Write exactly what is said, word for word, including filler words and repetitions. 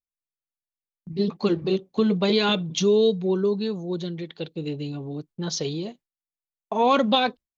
बिल्कुल बिल्कुल भाई, आप जो बोलोगे वो जनरेट करके दे देगा, वो इतना सही है। और बाकी